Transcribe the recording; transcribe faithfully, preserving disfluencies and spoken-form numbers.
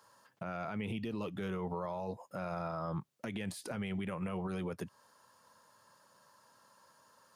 Uh, I mean, he did look good overall um, against. I mean, we don't know really what the